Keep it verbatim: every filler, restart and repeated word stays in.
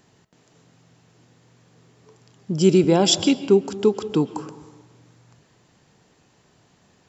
деревяшки тук тук тук